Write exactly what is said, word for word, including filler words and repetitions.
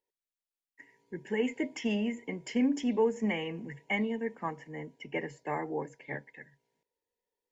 Replace the T's in Tim Tebow's name with any other consonant to get a Star Wars character.